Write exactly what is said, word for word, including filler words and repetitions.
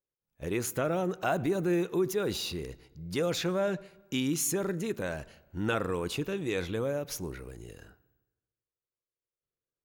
Ресторан «Обеды у тещи». Дешево и сердито. Нарочито вежливое обслуживание.